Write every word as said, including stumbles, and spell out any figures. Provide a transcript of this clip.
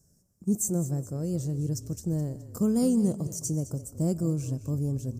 Nic nowego, jeżeli rozpocznę kolejny odcinek od tego, że powiem, że